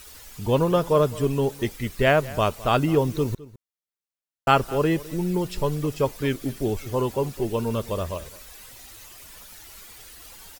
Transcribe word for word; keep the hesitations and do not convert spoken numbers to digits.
গণনা করার জন্য একটি ট্যাব বা তালি অন্তর্ভুক্ত। তারপরে পূর্ণ ছন্দ চক্রের উপর স্বরকম্প গণনা করা হয়।